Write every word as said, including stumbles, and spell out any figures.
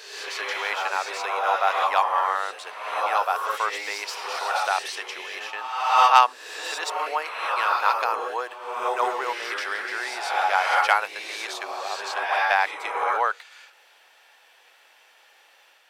the situation. Obviously, you know about the young arms and you know about the first base, the shortstop situation. Um, to this point, you know, knock on wood, no real major injuries. You got Jonathan Niese, who obviously went back to New York.